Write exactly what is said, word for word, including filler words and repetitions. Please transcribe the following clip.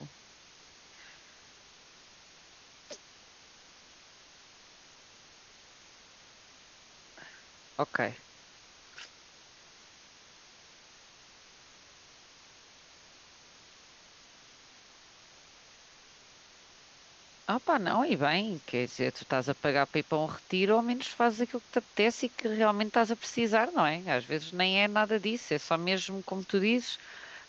Ok. Opa, não, e bem, quer dizer, tu estás a pagar para ir para um retiro, ao menos fazes aquilo que te apetece e que realmente estás a precisar, não é? Às vezes nem é nada disso, é só mesmo, como tu dizes,